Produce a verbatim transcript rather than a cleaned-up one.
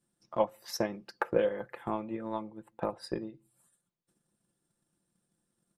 of Saint Clair County along with Pell City.